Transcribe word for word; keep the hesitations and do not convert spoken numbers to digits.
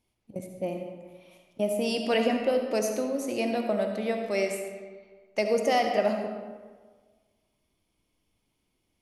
Este, y así, por ejemplo, pues tú siguiendo con lo tuyo, pues, ¿te gusta el trabajo?